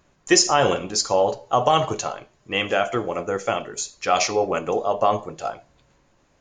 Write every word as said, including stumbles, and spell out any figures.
This island is called Algonquin, named after one of their founders, Joshua Wendell Algonquin.